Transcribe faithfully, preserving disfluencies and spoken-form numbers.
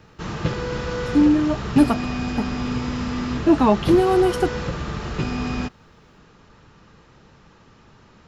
沖縄、なんか、なんか沖縄の人